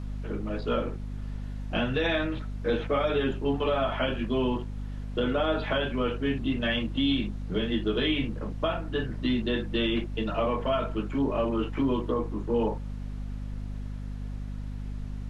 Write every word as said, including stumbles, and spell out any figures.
al-Masar. And then, as far as Umrah, Hajj goes, the last Hajj was twenty nineteen, when it rained abundantly that day in Arafat for two hours, two o'clock before